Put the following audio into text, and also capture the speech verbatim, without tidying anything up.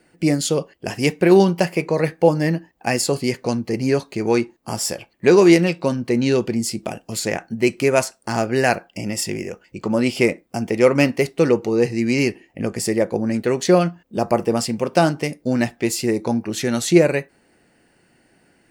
pienso las diez preguntas que corresponden a esos diez contenidos que voy a hacer. Luego viene el contenido principal, o sea, de qué vas a hablar en ese video. Y como dije anteriormente, esto lo podés dividir en lo que sería como una introducción, la parte más importante, una especie de conclusión o cierre.